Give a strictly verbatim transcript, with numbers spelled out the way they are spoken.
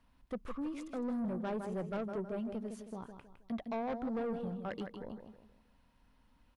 The priest alone arises above the rank of his flock, and all below him are equal.